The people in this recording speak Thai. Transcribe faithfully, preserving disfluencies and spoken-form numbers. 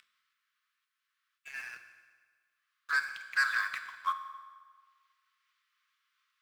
นั่นนั่นแหละที่ผม